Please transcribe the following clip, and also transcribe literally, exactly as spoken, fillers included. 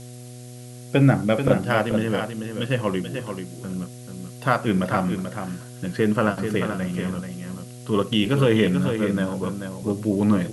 เป็นหนังแบบสัญชาติที่ไม่ใช่แบบไม่ใช่ฮอลลีวูดเป็นแบบชาติอื่นมาทำมาทำอย่างเช่นฝรั่งเศสอะไรเงี้ยแบบตุรกีก็เคยเห็นเคยเห็นแนวแบบบู๊ๆหน่อย